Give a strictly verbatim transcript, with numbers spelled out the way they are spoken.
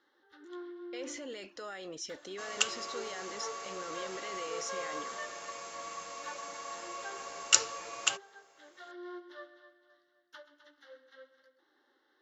Es electo a iniciativa de los estudiantes en noviembre de ese año.